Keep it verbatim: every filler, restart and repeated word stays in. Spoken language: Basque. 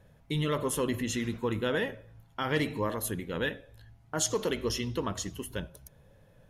Inolako zauri fisikorik gabe, ageriko arrazoirik gabe, askotariko sintomak zituzten.